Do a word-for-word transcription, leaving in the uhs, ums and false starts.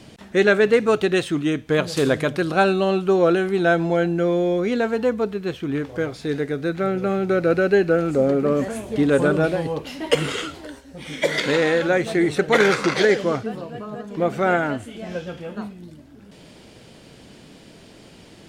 Il avait déboté des souliers percés, la cathédrale dans le dos, le vilain moineau. Il avait déboté des souliers percés, la cathédrale dans le dos, da da da da da da. Il a da da da. Et là, il ne sait pas les couplets, quoi. Mais enfin...